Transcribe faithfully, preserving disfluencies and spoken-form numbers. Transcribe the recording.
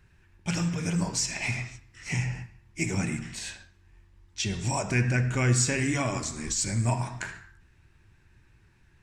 Потом повернулся и говорит: «Чего ты такой серьезный, сынок?»